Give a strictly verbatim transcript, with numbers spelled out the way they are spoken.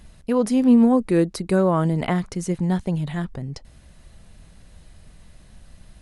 It will do me more good to go on and act as if nothing had happened.